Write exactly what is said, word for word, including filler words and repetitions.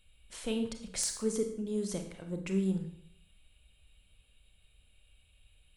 faint, exquisite music of a dream.